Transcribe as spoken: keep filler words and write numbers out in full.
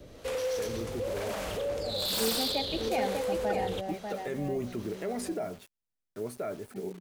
É muito grande. Dizem que é pequeno comparado. É muito grande. É uma cidade. É uma cidade.